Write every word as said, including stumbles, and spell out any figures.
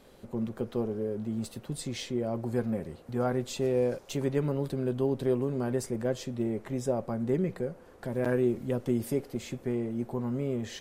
conducători de instituții și a guvernării. Deoarece ce vedem în ultimele două, trei luni, mai ales legat și de criza pandemică, care are, iată, efecte și pe economie și